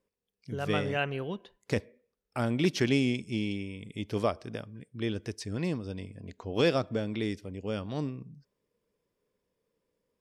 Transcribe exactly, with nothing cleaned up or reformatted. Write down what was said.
למה ו... בגלל המהירות? כן. האנגלית שלי היא, היא טובה, אתה יודע, בלי לתת ציונים, אז אני, אני קורא רק באנגלית, ואני רואה המון